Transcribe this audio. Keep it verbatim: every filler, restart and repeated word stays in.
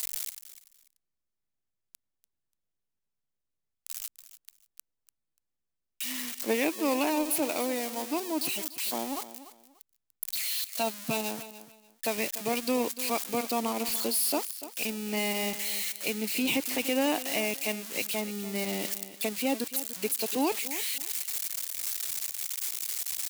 بجد والله هوصل قوي، الموضوع مضحك فاهمة. طب طب برضو ف- برضو انا اعرف قصة ان ان في حتة كده، آه، كان كان آه، كان فيها دك- ديكتاتور.